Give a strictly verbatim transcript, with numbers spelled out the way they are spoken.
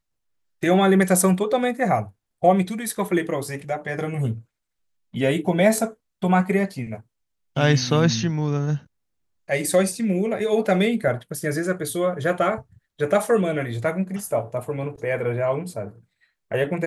Tem uma alimentação totalmente errada. Come tudo isso que eu falei pra você que dá pedra no rim. E aí começa a tomar creatina. Aí só E estimula, né? aí só estimula. E- Ou também, cara, tipo assim, às vezes a pessoa já tá, já tá formando ali, já tá com cristal, tá formando pedra já, ela não sabe. Aí acontece